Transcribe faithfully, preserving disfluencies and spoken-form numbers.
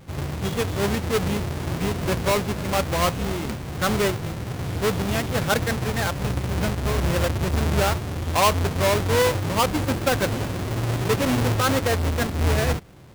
क्योंकि कोविड के बीच बीच पेट्रोल की कीमत बहुत ही कम गई थी, तो दुनिया की हर कंट्री ने अपने सिटीजन को रिलैक्सेशन दिया और पेट्रोल को बहुत ही सस्ता कर दिया। लेकिन हिंदुस्तान एक ऐसी कंट्री है